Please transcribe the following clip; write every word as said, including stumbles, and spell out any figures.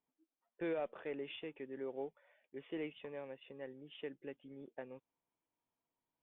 Peu après l'échec de l'Euro, le sélectionneur national Michel Platini annonce